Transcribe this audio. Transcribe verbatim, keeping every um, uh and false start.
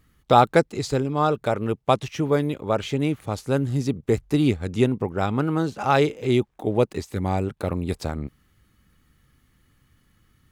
طاقت استعمال کرنہٕ پتہٕ چھُ وۄنۍ ورشینے فصلن ہٕنٛزِ بہتٔری ہداین پروگرامن منٛز آیی اے یُک قوت استعمال کرُن یژھان۔